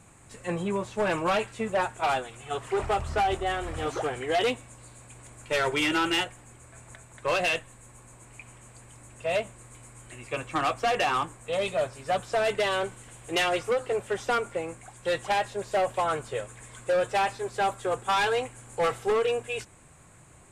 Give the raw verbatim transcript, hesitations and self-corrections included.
and he will swim right to that piling. He'll flip upside down and he'll swim. You ready? Okay, are we in on that? Go ahead. Okay. And he's going to turn upside down. There he goes. He's upside down. And now he's looking for something to attach himself onto. He'll attach himself to a piling or a floating piece.